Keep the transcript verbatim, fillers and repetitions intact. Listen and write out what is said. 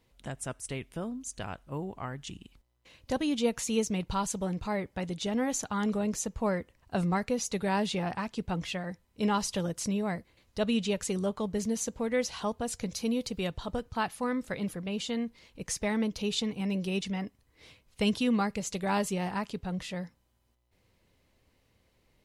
That's upstate films dot org. W G X C is made possible in part by the generous ongoing support of Marcus DeGrazia Acupuncture in Austerlitz, New York. W G X C local business supporters help us continue to be a public platform for information, experimentation, and engagement. Thank you, Marcus DeGrazia Acupuncture.